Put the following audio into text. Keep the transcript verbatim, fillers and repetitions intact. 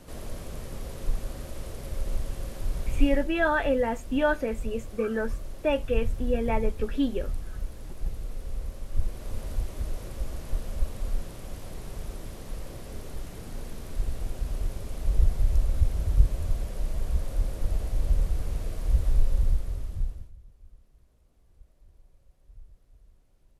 Sirvió en las diócesis de Los Teques y en la de Trujillo.